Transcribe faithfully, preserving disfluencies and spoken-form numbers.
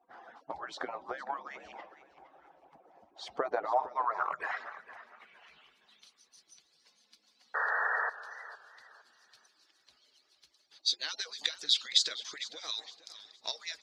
But we're just going to liberally spread that all around. So now that we've got this greased up pretty well, all we have